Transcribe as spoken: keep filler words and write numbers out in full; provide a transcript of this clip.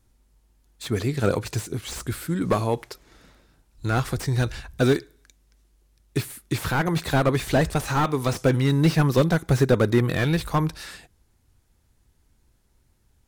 Ich überlege gerade, ob ich das, ob ich das Gefühl überhaupt nachvollziehen kann. Also ich, ich frage mich gerade, ob ich vielleicht was habe, was bei mir nicht am Sonntag passiert, aber dem ähnlich kommt.